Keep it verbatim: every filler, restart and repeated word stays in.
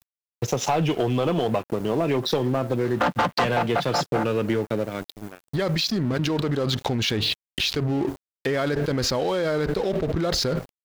Mesela sadece onlara mı odaklanıyorlar yoksa onlar da böyle genel geçer sporlara bir o kadar hakimler? Ya bir şey diyeyim, bence orada birazcık konu şey. İşte bu eyalette mesela o eyalette o popülerse